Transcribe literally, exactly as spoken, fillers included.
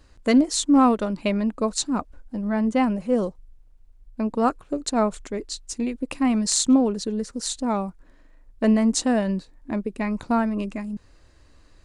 Then it smiled on him and got up and ran down the hill, and Gluck looked after it till it became as small as a little star, and then turned and began climbing again.